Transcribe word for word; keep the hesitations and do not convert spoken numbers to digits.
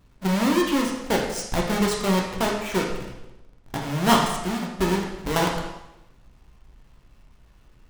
The major's face I can describe quite shortly. A nasty big black